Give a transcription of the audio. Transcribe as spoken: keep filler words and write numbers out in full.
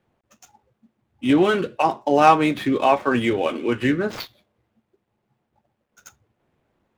You wouldn't allow me to offer you one, would you, miss?